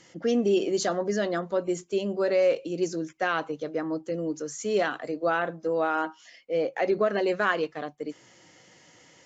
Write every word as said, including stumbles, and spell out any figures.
Quindi diciamo bisogna un po' distinguere i risultati che abbiamo ottenuto sia riguardo, a, eh, riguardo alle varie caratteristiche